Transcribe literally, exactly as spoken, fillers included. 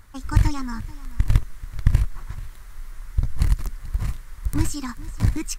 いことやも。むしろ打ち